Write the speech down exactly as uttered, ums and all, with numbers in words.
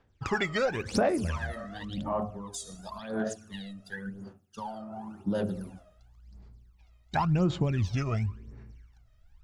pretty good at sailing. There are many artworks of the Irish painter John Leverley. God knows what he's doing.